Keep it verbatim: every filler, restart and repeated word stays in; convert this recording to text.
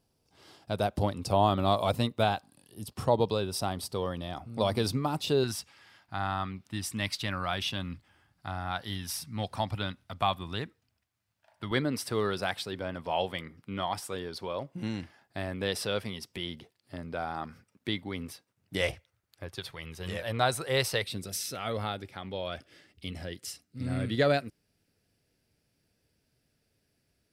at that point in time. And I, I think that it's probably the same story now. Mm. Like as much as um, this next generation uh, is more competent above the lip, the women's tour has actually been evolving nicely as well. Mm. And their surfing is big and um, big wins. Yeah. It just wins. And, yeah. and those air sections are so hard to come by in heats. You mm. know, if you go out and